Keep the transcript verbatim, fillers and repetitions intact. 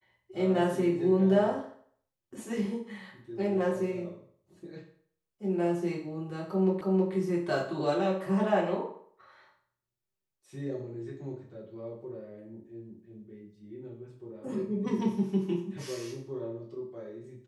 En la Ah, sí, segunda, llegaba. sí, Yo en la, se- preguntaba. en la segunda como que se tatúa la cara, ¿no? Sí, amanece como que tatuada por allá en, en, en Beijing, algo es por allá, pues, que aparecen por allá en otro país y